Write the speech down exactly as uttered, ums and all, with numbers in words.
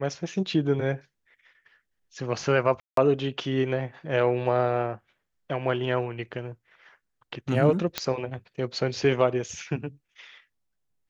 Mas faz sentido, né? Se você levar para o lado de que, né, é uma, é uma linha única, né? Porque tem a Uhum. outra opção, né? Tem a opção de ser várias.